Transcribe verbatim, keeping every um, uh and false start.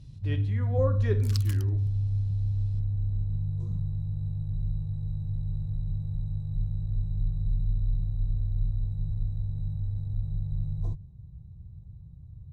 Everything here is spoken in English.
Did you or didn't you?